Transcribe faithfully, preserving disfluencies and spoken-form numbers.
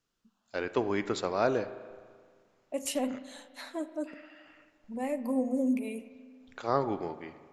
अरे तो वही तो सवाल है। अच्छा। मैं घूमूंगी। कहाँ घूमोगी?